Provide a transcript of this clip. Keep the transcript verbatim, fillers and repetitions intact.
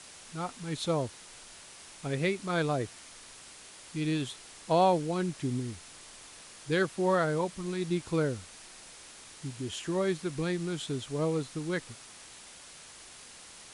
not myself. I hate my life. It is all one to me. Therefore I openly declare, He destroys the blameless as well as the wicked.